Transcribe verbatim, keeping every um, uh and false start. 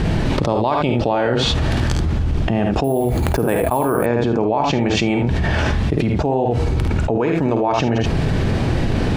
with the locking pliers and pull to the outer edge of the washing machine. If you pull away from the washing machine,